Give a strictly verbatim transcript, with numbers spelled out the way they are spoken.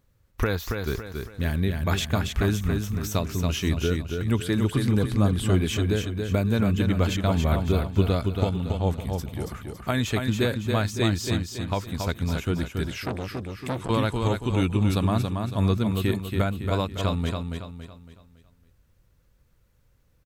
President, yani başkan, president kısaltılmışıydı. bin dokuz yüz elli dokuz yılında yapılan bir söyleşide benden önce bir başkan vardı, bu da Commodore Hawkins'ti diyor. Aynı şekilde Miles Davis'in Hawkins hakkında söyledikleri şudur. İlk olarak korku duyduğum zaman anladım ki ben balat çalmayı